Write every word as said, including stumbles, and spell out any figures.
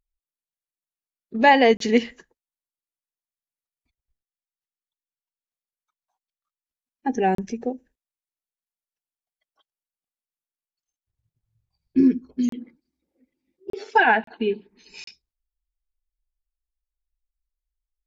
Vai, leggili. Atlantico. Infatti,